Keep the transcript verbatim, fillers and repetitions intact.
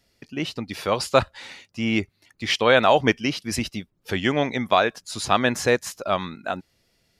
mit Licht und die Förster, die, die steuern auch mit Licht, wie sich die Verjüngung im Wald zusammensetzt. Ähm, an